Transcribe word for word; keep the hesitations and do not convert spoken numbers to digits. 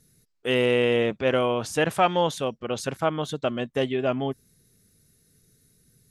Eh, pero ser famoso, pero ser famoso también te ayuda mucho